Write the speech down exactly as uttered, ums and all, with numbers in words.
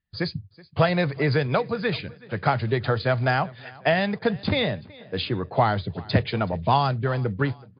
Plaintiff is in no position to contradict herself now and contend that she requires the protection of a bond during the brief